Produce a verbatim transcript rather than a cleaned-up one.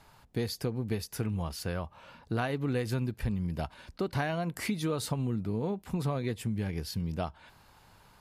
베스트 오브 베스트를 모았어요. 라이브 레전드 편입니다. 또 다양한 퀴즈와 선물도 풍성하게 준비하겠습니다.